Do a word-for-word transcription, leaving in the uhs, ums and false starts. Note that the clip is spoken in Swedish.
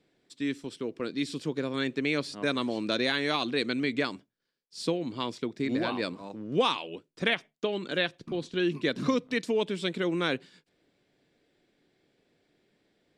måste ju få slå på den. Det är så tråkigt att han inte är med oss ja. denna måndag. Det är han ju aldrig, men Myggan. Som han slog till wow. i helgen. Wow! tretton rätt på stryket. sjuttiotvå tusen kronor.